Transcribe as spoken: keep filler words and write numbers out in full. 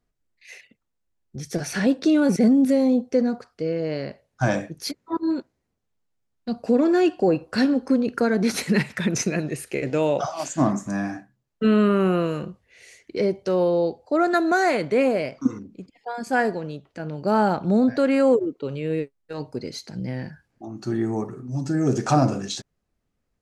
実は最近は全然行ってなくて、はい。一番コロナ以降一回も国から出てない感じなんですけど、ああ、そうなんですね。うん。えっと、コロナ前でうん。一番最後に行ったのが、モンはい。トリオールとニューヨークでしたね。モントリオール。モントリオールってカナダでした。